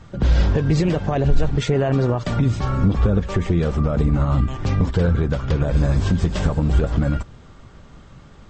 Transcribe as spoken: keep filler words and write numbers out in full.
Ve bizim de paylaşacak bir şeylerimiz var. Biz müxtəlif köşe yazılarıyla, müxtəlif redaktörlərlə, kimsə kitabını düzəltməni